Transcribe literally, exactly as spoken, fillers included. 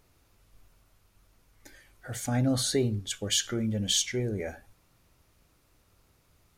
Her final scenes were screened in Australia.